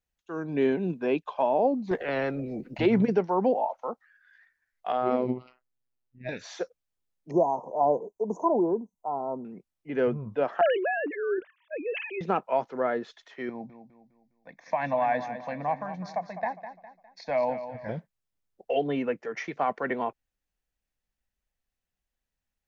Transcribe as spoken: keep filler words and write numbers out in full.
afternoon, they called and gave me the verbal offer. Um, yes. Yeah, uh, it was kind of weird. Um, you know, mm. the he's not authorized to like finalize employment offers and stuff like that. So okay. only like their chief operating officer